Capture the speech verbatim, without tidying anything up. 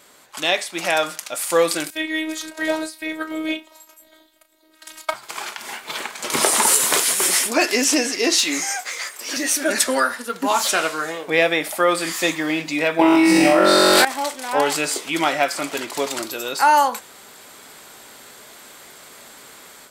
Next, we have a Frozen figurine, which is Brianna's favorite movie. What is his issue? He just tore the box out of her hand. We have a Frozen figurine. Do you have one of these in yours? I hope not. Or is this, you might have something equivalent to this. Oh.